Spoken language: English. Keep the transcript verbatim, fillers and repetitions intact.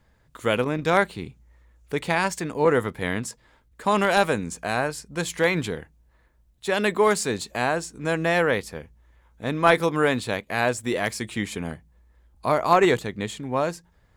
Gretel and Darky. The cast in order of appearance: Connor Evans as the stranger, Jenna Gorsuch as the narrator, and Michael Marinchak as the executioner. Our audio technician was